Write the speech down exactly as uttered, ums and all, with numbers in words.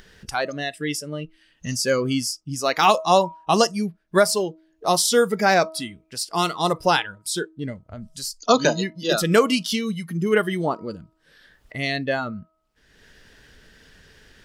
title match recently, and so he's he's like, I'll I'll I'll let you wrestle. I'll serve a guy up to you just on on a platter. I'm ser- you know, I'm just okay. You, you, yeah. It's a no D Q. You can do whatever you want with him, and um.